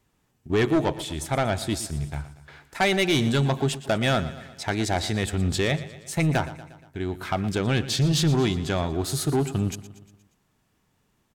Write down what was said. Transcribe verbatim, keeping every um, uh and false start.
왜곡 없이 사랑할 수 있습니다. 타인에게 인정받고 싶다면 자기 자신의 존재, 생각, 그리고 감정을 진심으로 인정하고 스스로 존중